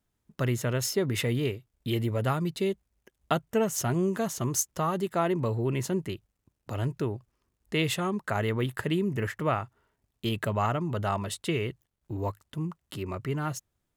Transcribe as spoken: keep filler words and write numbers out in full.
परिसरस्य विषये यदि वदामि चेत् अत्र सङ्घसंस्थादिकानि बहूनि सन्ति परन्तु तेषां कार्यवैखरीं दृष्ट्वा एकवारं वदामश्चेत् वक्तुं किमपि नास्ति